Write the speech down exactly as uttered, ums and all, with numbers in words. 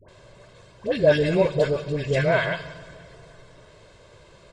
إلا للمرتبط بالجماعة